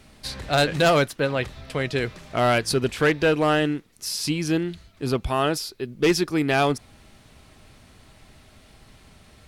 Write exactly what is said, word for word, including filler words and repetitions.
Uh, no, it's been like twenty-two. All right, so the trade deadline season is upon us. It basically now